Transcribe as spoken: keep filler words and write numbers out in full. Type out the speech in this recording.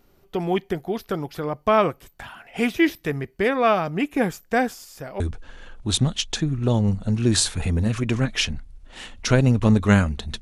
muiden kustannuksella palkitaan. Hei, systeemi pelaa, mikäs tässä on? Was much too long and loose for him in every direction, trailing upon the ground and